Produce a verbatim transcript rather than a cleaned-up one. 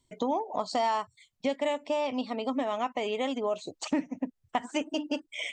tú, o sea, yo creo que mis amigos me van a pedir el divorcio. Así,